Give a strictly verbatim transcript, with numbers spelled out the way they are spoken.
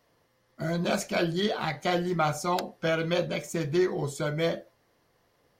Un escalier en colimaçon permet d'accéder au sommet.